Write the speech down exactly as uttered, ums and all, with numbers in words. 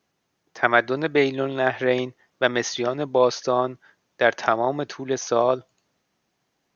تمدن بین النهرین و مصریان باستان در تمام طول سال